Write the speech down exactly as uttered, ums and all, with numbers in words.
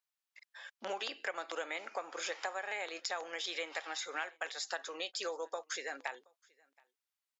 Morí prematurament quan projectava realitzar una gira internacional pels Estats Units i Europa Occidental.